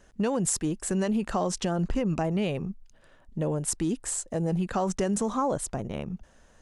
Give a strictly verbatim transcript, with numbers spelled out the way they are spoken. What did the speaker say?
No one speaks, and then he calls John Pym by name. No one speaks, and then he calls Denzel Hollis by name.